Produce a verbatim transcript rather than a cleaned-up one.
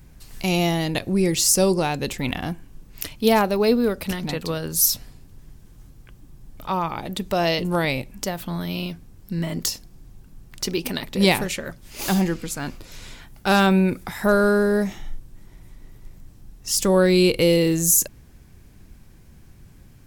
And we are so glad that Trina... Yeah, the way we were connected, connected. was odd, but right. definitely meant to be connected, yeah, for sure. one hundred percent. Um, her story is